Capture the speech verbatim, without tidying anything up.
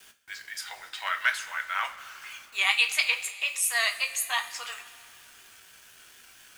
this, this whole entire mess right now. Yeah, it's it's it's uh, it's that sort of